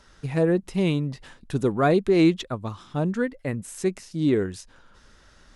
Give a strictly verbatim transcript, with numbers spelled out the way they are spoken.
He had attained to the ripe age of a hundred and six years.